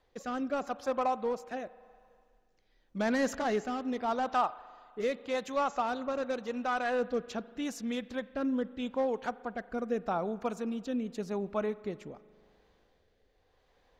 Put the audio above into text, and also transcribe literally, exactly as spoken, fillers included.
किसान का सबसे बड़ा दोस्त है। मैंने इसका हिसाब निकाला था, एक केचुआ साल भर अगर जिंदा रहे तो छत्तीस मीट्रिक टन मिट्टी को उठक पटक कर देता है, ऊपर से नीचे, नीचे से ऊपर, एक केचुआ।